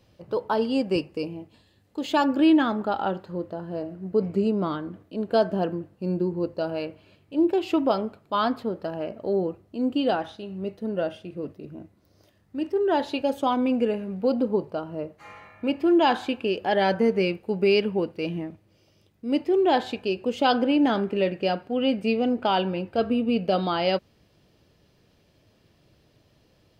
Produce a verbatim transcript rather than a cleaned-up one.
तो आइए देखते हैं। कुशाग्र नाम का अर्थ होता है बुद्धिमान। इनका धर्म हिंदू होता है। इनका शुभ अंक पाँच होता है और इनकी राशि मिथुन राशि होती है। मिथुन राशि का स्वामी ग्रह बुध होता है। मिथुन राशि के आराध्य देव कुबेर होते हैं। मिथुन राशि के कुशाग्र नाम की लड़कियां पूरे जीवन काल में कभी भी दमाया